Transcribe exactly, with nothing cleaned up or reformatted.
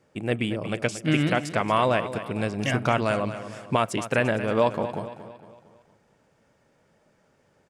nebija jau nekas mm-hmm. tik traks kā mālēja, ka tur, nezinu, tur Karlēlam mācīs trenēt vai vēl kaut ko.